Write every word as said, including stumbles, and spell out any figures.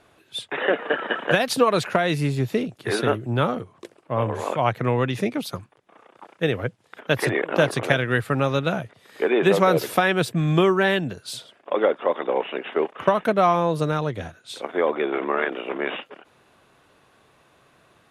That's not as crazy as you think. You Is see, it? No, right. I can already think of some. Anyway, that's anyway, a, that's no, a category for another day. It is. This I'll one's famous Mirandas. I'll go crocodiles next, Phil. Crocodiles and alligators. I think I'll give the Mirandas a miss.